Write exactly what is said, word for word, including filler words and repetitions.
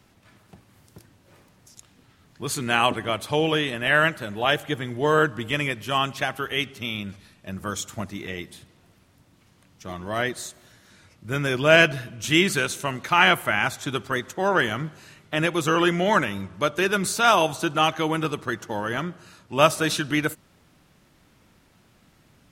Listen now to God's holy, inerrant, and life-giving word, beginning at John chapter eighteen and verse twenty-eight. John writes, "Then they led Jesus from Caiaphas to the praetorium, and it was early morning. But they themselves did not go into the praetorium, lest they should be defiled